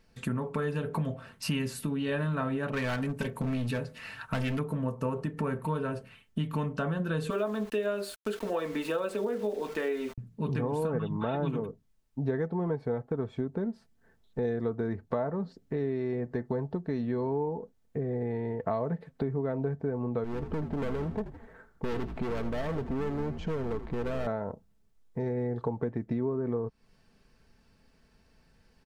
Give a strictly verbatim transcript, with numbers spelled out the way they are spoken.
que uno puede ser como si estuviera en la vida real, entre comillas, haciendo como todo tipo de cosas. Y contame, Andrés, ¿solamente has pues como enviciado a ese juego o te, o te No, gustan más juegos? hermano, ya que tú me mencionaste los shooters, eh, los de disparos, eh, te cuento que yo eh, ahora es que estoy jugando este de mundo abierto últimamente, porque andaba metido mucho en lo que era eh, el competitivo de los